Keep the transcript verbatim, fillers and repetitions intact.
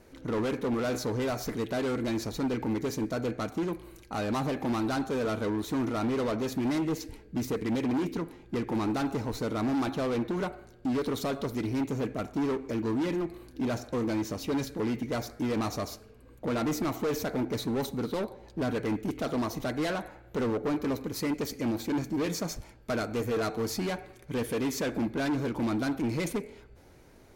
Roberto Morales Ojeda, secretario de organización del Comité Central del partido, además del comandante de la Revolución Ramiro Valdés Menéndez, viceprimer ministro, y el comandante José Ramón Machado Ventura, y otros altos dirigentes del partido, el gobierno y las organizaciones políticas y de masas. Con la misma fuerza con que su voz brotó, la repentista Tomasita Ayala provocó entre los presentes emociones diversas para, desde la poesía, referirse al cumpleaños del comandante en jefe,